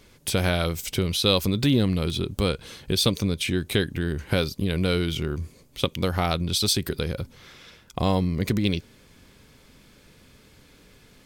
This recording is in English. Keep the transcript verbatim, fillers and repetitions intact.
to have to himself, and the D M knows it, but it's something that your character has, you know, knows, or something they're hiding, just a secret they have. Um, it could be any.